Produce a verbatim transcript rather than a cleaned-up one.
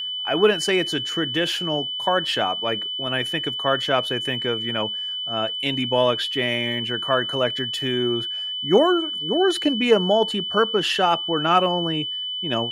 I wouldn't say it's a traditional card shop. Like when I think of card shops, I think of, you know, uh, Indie Ball Exchange or Card Collector two. Your, yours can be a multi-purpose shop where not only, you know,